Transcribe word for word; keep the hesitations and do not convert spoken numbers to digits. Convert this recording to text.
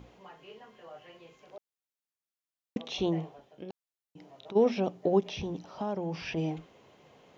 очень тоже очень хорошие